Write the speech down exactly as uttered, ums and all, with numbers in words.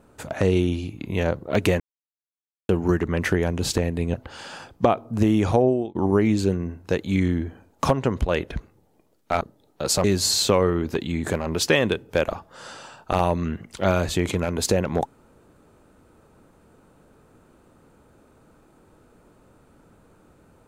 a, you know, again, a rudimentary understanding it. But the whole reason that you contemplate uh, something is so that you can understand it better. Um, uh, so you can understand it more.